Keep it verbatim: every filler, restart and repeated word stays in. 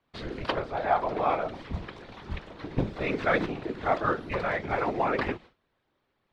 because I have a lot of things I need to cover, and I, I don't want to get